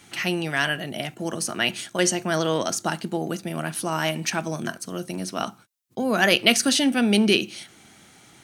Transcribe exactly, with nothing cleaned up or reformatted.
hanging around at an airport or something. Always take my little uh, spiky ball with me when I fly and travel and that sort of thing as well. Alrighty, next question from Mindy.